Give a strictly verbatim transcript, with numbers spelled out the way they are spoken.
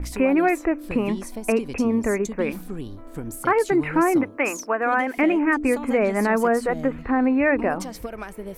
January fifteenth, eighteen thirty-three. I have been trying to think whether I am any happier today than I was at this time a year ago.